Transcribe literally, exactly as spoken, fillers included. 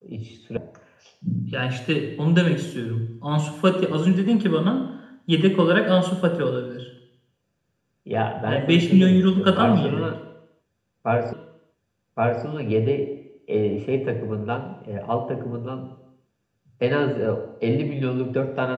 iş süre. Ya işte onu demek istiyorum. Ansu Fati az önce dedin ki bana yedek olarak Ansu Fati olabilir. Ya ben yani beş milyon euroluk adam mı yedek? Barcelona yedek e, şey takımından, e, alt takımından en az e, elli milyonluk dört tane